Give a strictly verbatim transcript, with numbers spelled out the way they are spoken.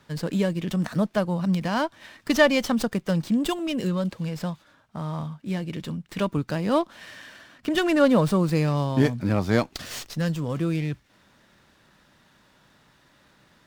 면서 이야기를 좀 나눴다고 합니다. 그 자리에 참석했던 김종민 의원 통해서 어, 이야기를 좀 들어볼까요? 김종민 의원님 어서 오세요. 예, 안녕하세요. 지난주 월요일